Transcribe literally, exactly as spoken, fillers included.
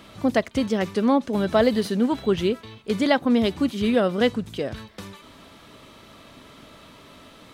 contacté directement pour me parler de ce nouveau projet et dès la première écoute, j'ai eu un vrai coup de cœur.